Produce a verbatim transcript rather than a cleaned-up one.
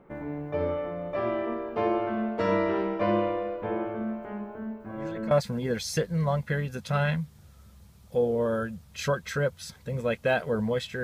Usually comes from either sitting long periods of time or short trips, things like that, where moisture